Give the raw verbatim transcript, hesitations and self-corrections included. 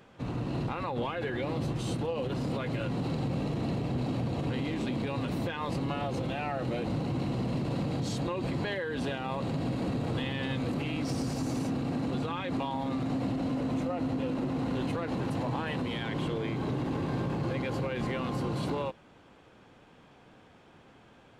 I don't know why they're going so slow. This is like a, they usually going a thousand miles an hour, but Smokey Bear is out, and he's was eyeballing the truck, the, the truck that's behind me, actually. I think that's why he's going so slow.